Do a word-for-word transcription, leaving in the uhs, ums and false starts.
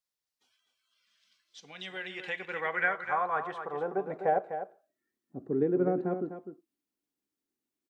So when you're ready, you take a bit of rubber now, Carl. I just put a little bit in the cap. I'll put a little bit on top of it.